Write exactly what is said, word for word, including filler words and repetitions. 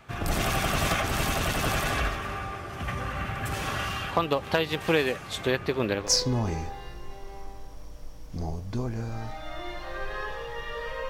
今度対人プレイでちょっとやっていくんだよ。Цной. Модоля.